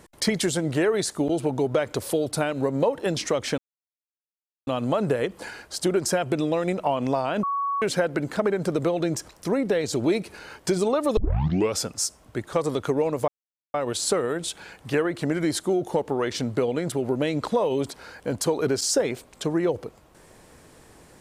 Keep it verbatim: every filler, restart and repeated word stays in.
Teachers in Gary schools will go back to full-time remote instruction on Monday. Students have been learning online. Teachers had been coming into the buildings three days a week to deliver the lessons. Because of the coronavirus surge, Gary Community School Corporation buildings will remain closed until it is safe to reopen.